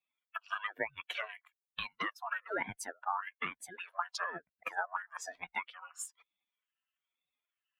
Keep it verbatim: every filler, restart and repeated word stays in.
I can't bring a cake, and that's what I knew I had to buy. I had to leave my job, because otherwise this is ridiculous.